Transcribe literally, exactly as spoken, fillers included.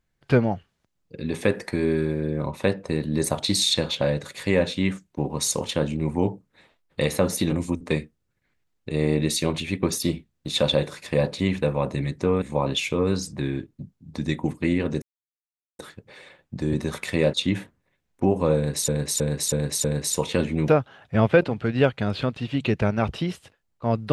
Exactement. Le fait que, en fait, les artistes cherchent à être créatifs pour sortir du nouveau, et ça aussi, la nouveauté. Et les scientifiques aussi, ils cherchent à être créatifs, d'avoir des méthodes, voir les choses, de, de découvrir, d'être, de, d'être créatifs pour euh, se, se, se, se sortir du nouveau. Ça. Et en fait, on peut dire qu'un scientifique est un artiste quand